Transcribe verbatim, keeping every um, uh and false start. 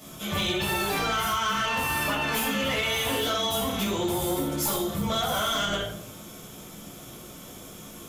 สุขมาก